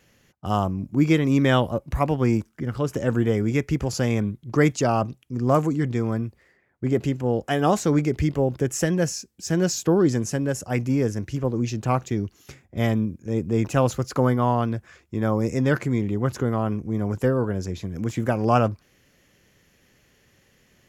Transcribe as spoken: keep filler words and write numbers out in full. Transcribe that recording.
Um, we get an email uh, probably, you know, close to every day. We get people saying, great job. We love what you're doing. We get people, and also we get people that send us, send us stories and send us ideas and people that we should talk to. And they, they tell us what's going on, you know, in, in their community, what's going on, you know, with their organization, which we've got a lot of